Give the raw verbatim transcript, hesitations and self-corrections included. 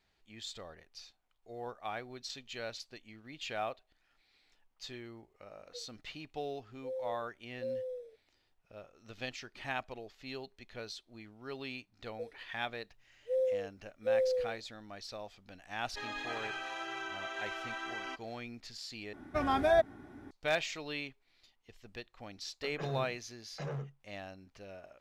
you start it. Or I would suggest that you reach out to uh, some people who are in uh, the venture capital field, because we really don't have it. And uh, Max Keiser and myself have been asking for it. Uh, I think we're going to see it, especially if the Bitcoin stabilizes and uh,